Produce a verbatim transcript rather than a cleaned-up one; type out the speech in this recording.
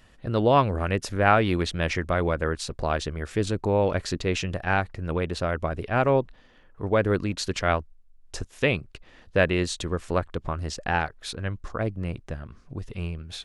In the long run, its value is measured by whether it supplies a mere physical excitation to act in the way desired by the adult, or whether it leads the child to think, that is, to reflect upon his acts and impregnate them with aims.